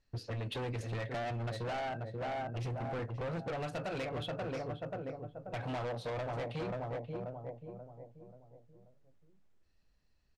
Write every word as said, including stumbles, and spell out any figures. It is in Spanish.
pues, el hecho de que se le acá en una ciudad, la ciudad, ese tipo de cosas, pero no está tan lejos, no está tan lejos, no está tan lejos, está como a dos horas de aquí, de aquí, de aquí.